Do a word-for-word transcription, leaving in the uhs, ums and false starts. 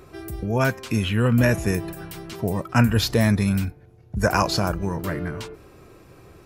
What is your method for understanding the outside world right now?